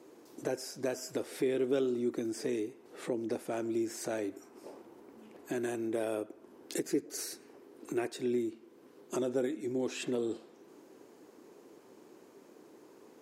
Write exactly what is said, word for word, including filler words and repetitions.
That's that's the farewell, you can say, from the family's side. And and uh, it's it's naturally another emotional